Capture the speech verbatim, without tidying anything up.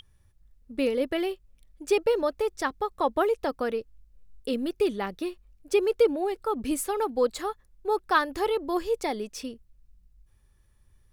ବେଳେବେଳେ, ଯେବେ ମୋତେ ଚାପ କବଳିତ କରେ, ଏମିତି ଲାଗେ ଯେମିତି ମୁଁ ଏକ ଭୀଷଣ ବୋଝ ମୋ କାନ୍ଧରେ ବୋହି ଚାଲିଛି।